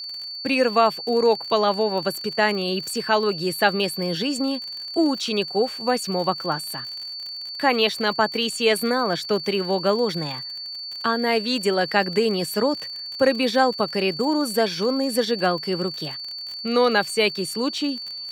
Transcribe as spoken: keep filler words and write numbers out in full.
Прервав урок полового воспитания и психологии совместной жизни у учеников восьмого класса. Конечно, Патрисия знала, что тревога ложная. Она видела, как Деннис Рот пробежал по коридору с зажженной зажигалкой в руке. Но на всякий случай